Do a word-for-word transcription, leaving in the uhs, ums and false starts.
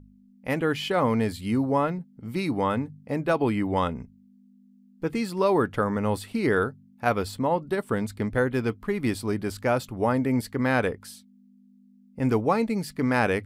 and are shown as U one, V one, and W one. But these lower terminals here have a small difference compared to the previously discussed winding schematics. In the winding schematic,